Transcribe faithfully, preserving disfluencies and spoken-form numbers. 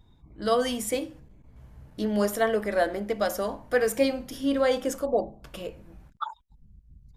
lo dice y muestran lo que realmente pasó, pero es que hay un giro ahí que es como que